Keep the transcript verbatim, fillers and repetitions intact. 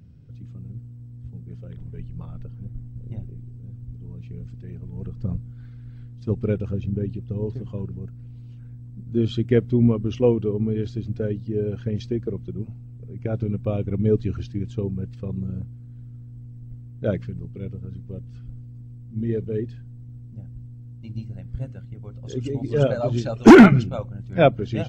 wat hij van hem. Vond ik in feite een beetje matig. Hè? Ja. Ik, ik bedoel, als je vertegenwoordigt, dan is het wel prettig als je een beetje op de hoogte ja. gehouden wordt. Dus ik heb toen maar besloten om eerst eens een tijdje geen sticker op te doen. Ik had toen een paar keer een mailtje gestuurd, zo met van... Uh, ja, ik vind het wel prettig als ik wat meer weet. Ja. Niet, niet alleen prettig, je wordt als sponsor ja, ook zelf aangesproken natuurlijk. Ja, precies.